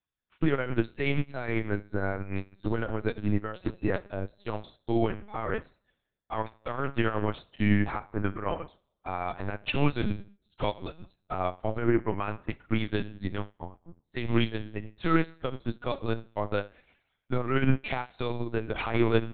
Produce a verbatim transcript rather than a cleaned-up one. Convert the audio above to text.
around the same time as um, so when I was at university at uh, Sciences Po in Paris, our third year was to happen abroad, uh, and I'd chosen Scotland uh, for very romantic reasons, you know, for the same reasons many tourists come to Scotland, for the the ruined castles and the Highlands